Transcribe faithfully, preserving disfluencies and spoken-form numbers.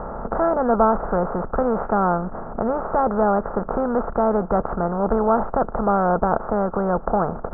The current in the Bosphorus is pretty strong, and these sad relics of two misguided Dutchmen will be washed up tomorrow about Seraglio Point.